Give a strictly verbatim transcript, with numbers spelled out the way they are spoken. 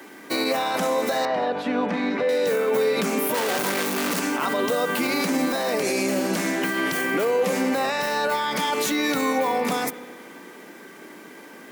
I know that you'll be there waiting for me. I'm a lucky man, knowing that I got you on my